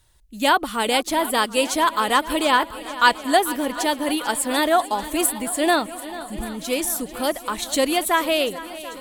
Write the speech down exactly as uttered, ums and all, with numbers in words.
या भाड्याच्या जागेच्या आराखड्यात आतलंच घरच्या घरी असणारं ऑफिस दिसणं म्हणजे सुखद आश्चर्यच आहे.